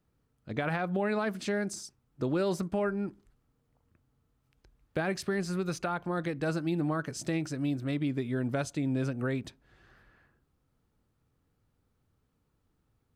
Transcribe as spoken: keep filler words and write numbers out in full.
I got to have morning life insurance. The will's important. Bad experiences with the stock market doesn't mean the market stinks. It means maybe that your investing isn't great.